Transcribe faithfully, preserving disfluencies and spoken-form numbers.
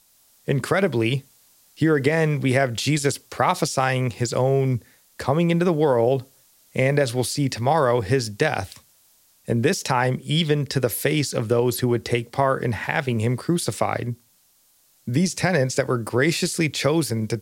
Incredibly, here again, we have Jesus prophesying his own coming into the world, and as we'll see tomorrow, his death, and this time even to the face of those who would take part in having him crucified. These tenets that were graciously chosen to